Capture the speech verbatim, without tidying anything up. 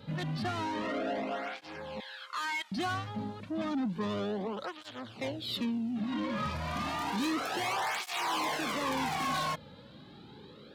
the tide. I don't want a bowl of little fishing. You think the goldfish